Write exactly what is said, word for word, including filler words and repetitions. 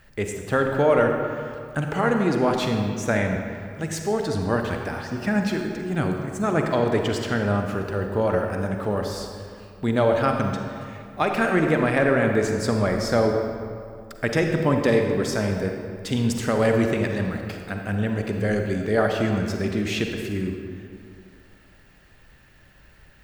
It's the third quarter, and a part of me is watching saying, like, sport doesn't work like that. You can't, you, you know, it's not like, oh, they just turn it on for a third quarter, and then, of course, we know what happened. I can't really get my head around this in some ways. So I take the point David was saying that teams throw everything at Limerick, and, and Limerick invariably, they are human, so they do ship a few